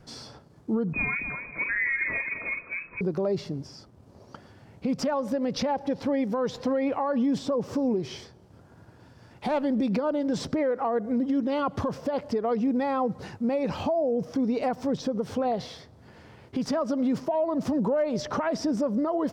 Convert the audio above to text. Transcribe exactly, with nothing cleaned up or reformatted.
the Galatians. He tells them in chapter three, verse three, are you so foolish? Having begun in the Spirit, are you now perfected? Are you now made whole through the efforts of the flesh? He tells them, you've fallen from grace. Christ is of no effect